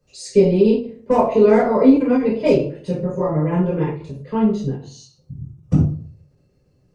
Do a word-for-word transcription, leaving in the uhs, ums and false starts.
skinny, popular, or even out of cape to perform a random act of kindness.